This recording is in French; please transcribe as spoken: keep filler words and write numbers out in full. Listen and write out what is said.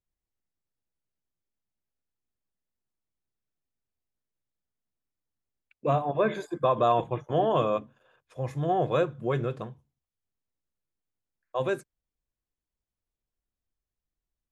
Bah, en vrai, je sais pas. Bah, franchement, euh, franchement, en vrai, why not, hein. En fait,